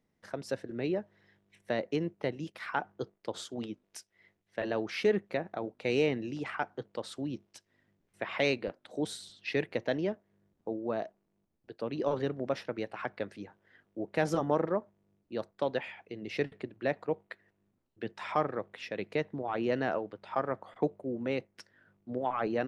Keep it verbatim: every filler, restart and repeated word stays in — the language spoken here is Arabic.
خمسة في المية، فأنت ليك حق التصويت. فلو شركة أو كيان ليه حق التصويت في حاجة تخص شركة تانية، هو بطريقة غير مباشرة بيتحكم فيها. وكذا مرة يتضح إن شركة بلاك روك بتحرك شركات معينة أو بتحرك حكومات معينة